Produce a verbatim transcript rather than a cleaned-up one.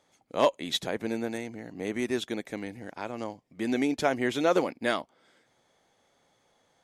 Oh, he's typing in the name here. Maybe it is going to come in here. I don't know. In the meantime, here's another one. Now,